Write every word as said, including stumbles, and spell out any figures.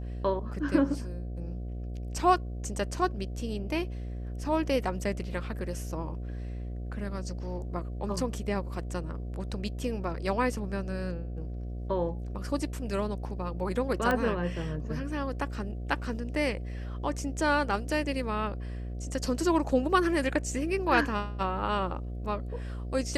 어. 그때 무슨 첫 진짜 첫 미팅인데 서울대 남자애들이랑 하기로 했어. 그래가지고 막 엄청 어. 기대하고 갔잖아. 보통 미팅 막 영화에서 보면은 어. 막 소지품 늘어놓고 막 뭐 이런 거 있잖아. 맞아 맞아 맞아. 상상하고 딱, 간, 딱 갔는데 어 진짜 남자애들이 막 진짜 전투적으로 공부만 하는 애들 같이 생긴 거야 다. 막 어 진짜